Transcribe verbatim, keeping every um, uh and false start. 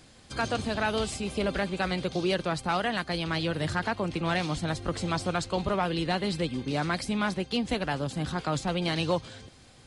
catorce grados y cielo prácticamente cubierto hasta ahora en la calle Mayor de Jaca. Continuaremos en las próximas horas con probabilidades de lluvia. Máximas de quince grados en Jaca o Sabiñánigo.